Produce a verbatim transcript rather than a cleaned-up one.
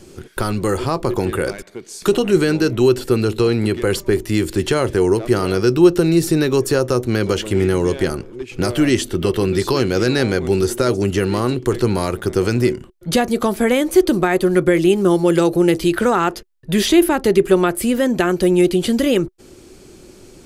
kanë bërë hapa konkret. Këto dy vende duhet të ndërtojnë një perspektivë të qartë europiane dhe duhet të nisin negociatat me Bashkimin Evropian. Natyrisht do të ndikojmë edhe ne me Bundestagun gjerman për të marrë këtë vendim. Gjatë një konferencë të mbajtur në Berlin me homologun e tij kroat, dy shefat e diplomacive ndanë të njëjtin qëndrim.